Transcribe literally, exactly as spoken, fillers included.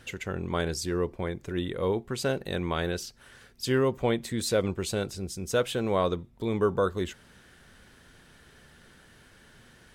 which returned minus zero point three zero percent and minus zero point two seven percent since inception, while the Bloomberg Barclays